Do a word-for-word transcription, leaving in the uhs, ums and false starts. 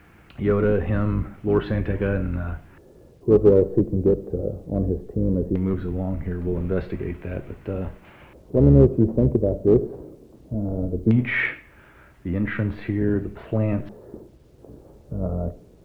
Yoda, him, Lor San Tekka, and uh, whoever else he can get uh, on his team as he moves along here, we'll investigate that. But uh, let me know what you think about this. Uh, the beach, the entrance here, the plants, uh,